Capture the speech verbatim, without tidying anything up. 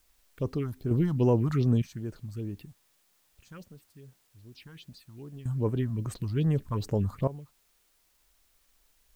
которая впервые была выражена еще в Ветхом Завете. В частности, звучащим сегодня во время богослужения в православных храмах